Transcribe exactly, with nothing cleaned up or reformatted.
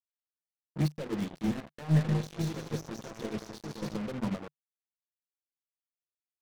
Vista l'origine, venne costruito e festeggiato allo stesso giorno del nome